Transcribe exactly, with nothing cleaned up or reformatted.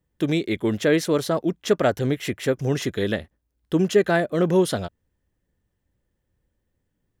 तुमी एकुणचाळीस वर्सां उच्च प्राथमीक शिक्षक म्हूण शिकयलें. तुमचे कांय अणभव सांगात.